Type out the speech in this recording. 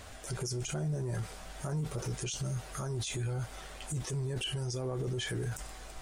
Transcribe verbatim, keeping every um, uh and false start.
Takie zwyczajne nie, ani patetyczne, ani ciche i tym nie przywiązała go do siebie.